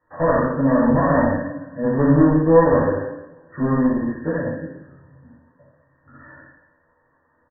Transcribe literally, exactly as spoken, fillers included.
heart and our mind as we move forward through these experiences.